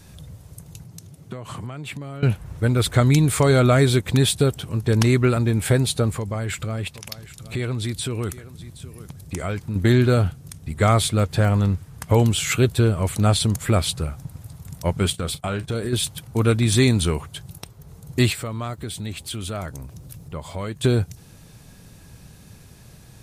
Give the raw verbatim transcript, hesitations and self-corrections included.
Doch manchmal, wenn das Kaminfeuer leise knistert und der Nebel an den Fenstern vorbeistreicht, kehren sie zurück. Die alten Bilder, die Gaslaternen, Holmes' Schritte auf nassem Pflaster. Ob es das Alter ist oder die Sehnsucht. Ich vermag es nicht zu sagen. Doch heute